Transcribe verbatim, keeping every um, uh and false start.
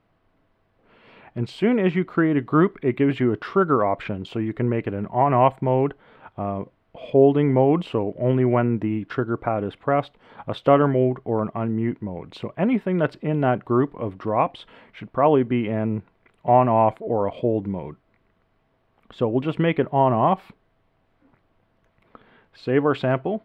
And soon as you create a group, it gives you a trigger option, so you can make it an on-off mode, uh, holding mode, so only when the trigger pad is pressed, a stutter mode, or an unmute mode. So anything that's in that group of drops should probably be in on-off or a hold mode. So we'll just make it on-off, save our sample,